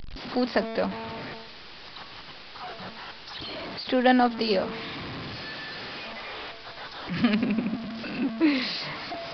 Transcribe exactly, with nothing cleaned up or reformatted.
पूछ सकते हो। Student of the year